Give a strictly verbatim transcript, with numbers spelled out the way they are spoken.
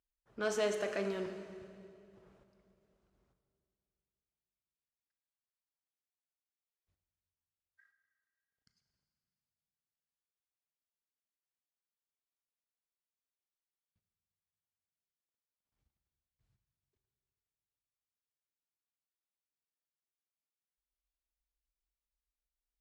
No sé, está cañón.